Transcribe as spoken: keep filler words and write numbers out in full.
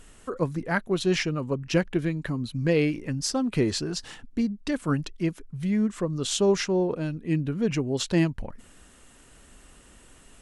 of the acquisition of objective incomes may, in some cases, be different if viewed from the social and individual standpoint.